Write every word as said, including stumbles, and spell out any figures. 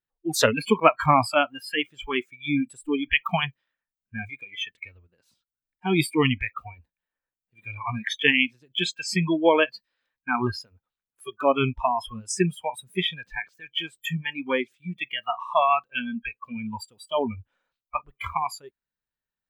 Also, let's talk about Casa, the safest way for you to store your Bitcoin. Now, have you got your shit together with this? How are you storing your Bitcoin? Have you got it on an exchange? Is it just a single wallet? Now, listen. Forgotten passwords, SIM swaps, and phishing attacks. There are just too many ways for you to get that hard-earned Bitcoin lost or stolen. But with Casa,